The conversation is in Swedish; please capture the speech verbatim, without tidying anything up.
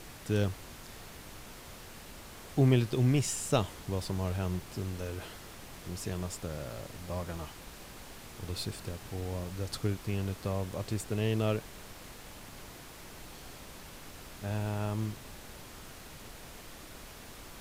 eh, omöjligt att missa vad som har hänt under de senaste dagarna. Och då syftar jag på dödsskjutningen utav artisten Einar. Um,